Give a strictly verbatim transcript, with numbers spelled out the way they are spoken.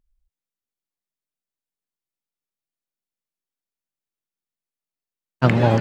Thằng một